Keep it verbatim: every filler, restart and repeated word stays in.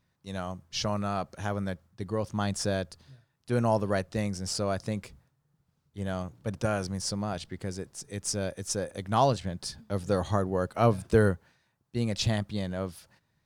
you know, showing up, having the, the growth mindset, yeah. doing all the right things. And so I think, you know, but it does mean so much because it's it's a it's a acknowledgement of their hard work, of yeah. their being a champion, of